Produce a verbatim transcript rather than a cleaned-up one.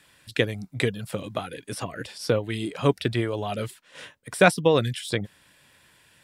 getting good info about it is hard. So we hope to do a lot of accessible and interesting